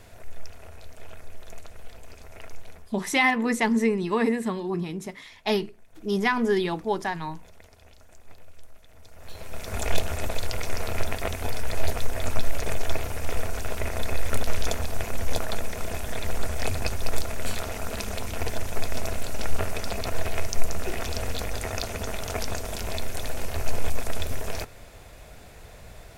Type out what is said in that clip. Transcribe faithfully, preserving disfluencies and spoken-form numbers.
我现在不相信你，我也是从五年前。哎，你这样子有破绽哦。